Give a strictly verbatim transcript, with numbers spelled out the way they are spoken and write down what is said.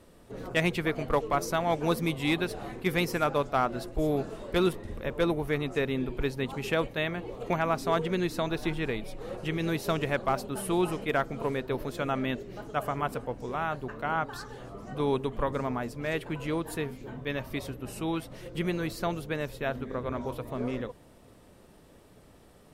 E a gente vê com preocupação algumas medidas que vêm sendo adotadas por, pelos, é, pelo governo interino do presidente Michel Temer com relação à diminuição desses direitos. Diminuição de repasse do SUS, o que irá comprometer o funcionamento da farmácia popular, do CAPS, do, do programa Mais Médico e de outros benefícios do SUS, diminuição dos beneficiários do programa Bolsa Família.